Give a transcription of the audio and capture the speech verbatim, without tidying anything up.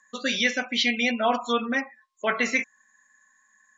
दोस्तों ये सफिशिएंट नहीं है। नॉर्थ जोन में छियालीस